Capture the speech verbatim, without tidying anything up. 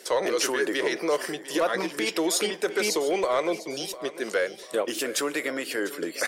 sagen. Also wir, wir hätten auch mit dir angestoßen mit der Person an und nicht mit dem Wein. Ja. Ich entschuldige mich höflichst.